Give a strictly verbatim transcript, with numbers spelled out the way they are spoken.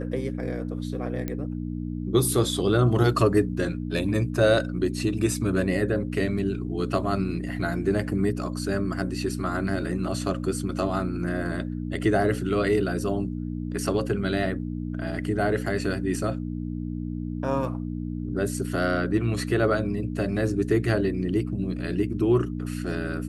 اي حاجه تفاصيل عليها كده؟ بص، هو الشغلانة مرهقة جدا لأن أنت بتشيل جسم بني آدم كامل. وطبعا إحنا عندنا كمية أقسام محدش يسمع عنها، لأن أشهر قسم طبعا آه، أكيد عارف اللي هو إيه، العظام، إصابات الملاعب. آه، أكيد عارف حاجة شبه دي، صح؟ اه. بس فدي المشكلة بقى، إن أنت الناس بتجهل إن ليك م... ليك دور في